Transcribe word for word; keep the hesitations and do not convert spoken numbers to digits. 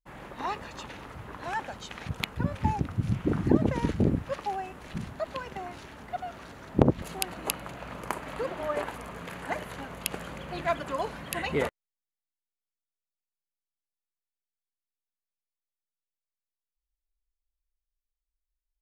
I got you. I got you. Come on, babe. Come on, babe. Good boy. Good boy, babe. Come on. Good boy, babe. Good boy. Right. Can you grab the door for me? Yeah.